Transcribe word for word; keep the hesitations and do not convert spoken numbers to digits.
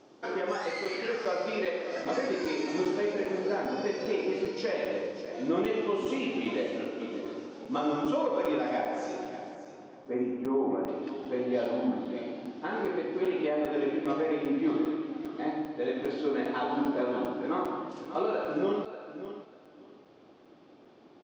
Ma è costretto a dire, ma vedi che non stai frequentando, perché? Che succede? Non è possibile, ma non solo per i ragazzi, per i giovani, per gli adulti, anche per quelli che hanno delle primavere in più, eh? delle persone adulte adulte, no? Allora non